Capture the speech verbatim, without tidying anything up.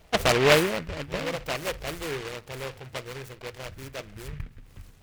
Saludos ahí. Buenas tardes, buenas tardes, buenas tardes a los compañeros que se encuentran aquí también.